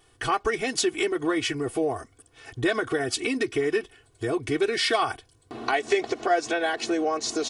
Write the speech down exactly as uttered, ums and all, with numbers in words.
comprehensive immigration reform. Democrats indicated they'll give it a shot. I think the president actually wants to